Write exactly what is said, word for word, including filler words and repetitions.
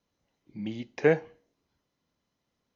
Miete